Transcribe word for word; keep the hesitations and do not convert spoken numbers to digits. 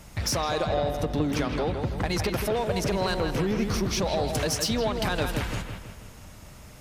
Side of the blue jungle, and he's going to follow up and he's going to land a really crucial ult as T one kind of